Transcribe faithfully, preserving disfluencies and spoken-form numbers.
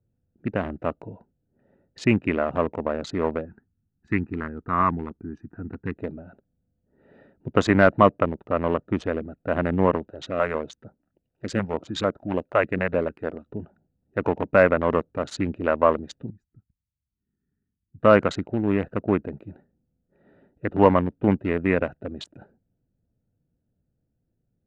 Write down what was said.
Mitä hän takoo? Sinkilää Halko vajasi oveen. Sinkilää, jota aamulla pyysit häntä tekemään. Mutta sinä et malttanutkaan olla kyselemättä hänen nuoruutensa ajoista. Ja sen vuoksi sait kuulla kaiken edellä kerrotun ja koko päivän odottaa Sinkilän valmistumista. Mutta aikasi kului ehkä kuitenkin. Et huomannut tuntien vierähtämistä.